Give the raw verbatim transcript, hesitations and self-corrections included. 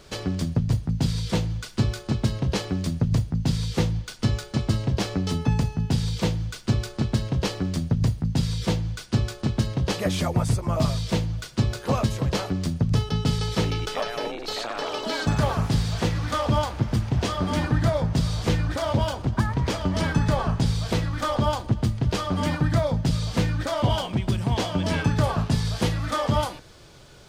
Guess y'all want some uh, club joint, huh? Okay. Come on, here we go. Come on, here we go. Come on, here we go. Come on, me with harmony. Come on,